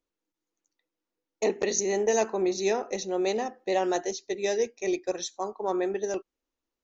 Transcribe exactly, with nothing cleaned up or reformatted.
El president de la comissió es nomena per al mateix període que li correspon com a membre del Consell.